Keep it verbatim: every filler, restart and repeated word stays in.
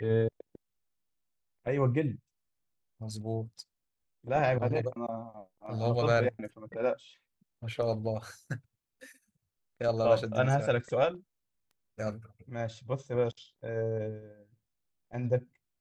إيه، ايوه الجلد. مظبوط. لا عيب الله عليك، بقى. انا انا اللهم طب بارك. يعني فما تقلقش. ما شاء الله. يلا يا باشا طب اديني انا سؤال. هسألك سؤال. يلا. ماشي بص يا باشا، آه عندك